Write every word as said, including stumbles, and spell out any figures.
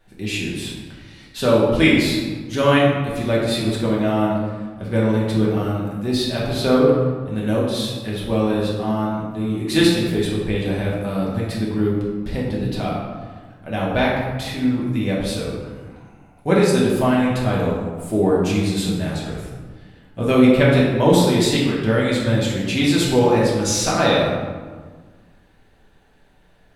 issues. So please join if you'd like to see what's going on. I've got a link to it on this episode in the notes, as well as on the existing Facebook page. I have a link to the group pinned to the top. Now back to the episode. What is the defining title for Jesus of Nazareth? Although he kept it mostly a secret during his ministry, Jesus' role as Messiah